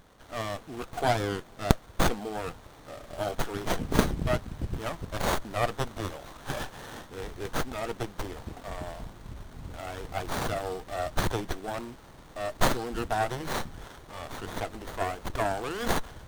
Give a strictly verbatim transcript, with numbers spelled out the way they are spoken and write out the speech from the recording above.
uh, require uh, some more uh, alterations. But, you know, that's not a big deal. It's not a big deal. Uh, I, I sell uh, stage one uh, cylinder bodies uh, for seventy-five dollars.